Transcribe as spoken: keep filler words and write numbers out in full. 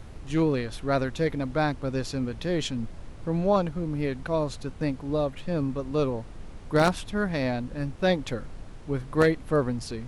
Julius, rather taken aback by this invitation, from one whom he had cause to think loved him but little, grasped her hand and thanked her with great fervency.